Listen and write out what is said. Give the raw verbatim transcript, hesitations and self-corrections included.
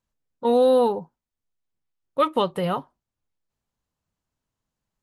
오, 골프 어때요?